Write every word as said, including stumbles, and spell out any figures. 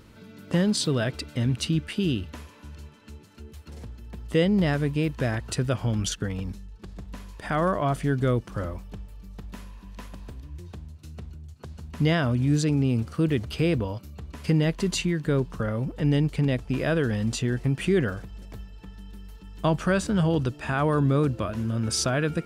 Then select M T P. Then navigate back to the home screen. Power off your GoPro. Now, using the included cable, connect it to your GoPro and then connect the other end to your computer. I'll press and hold the power mode button on the side of the